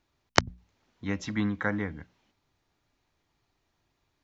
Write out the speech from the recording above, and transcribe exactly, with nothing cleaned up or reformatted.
Я тебе не коллега.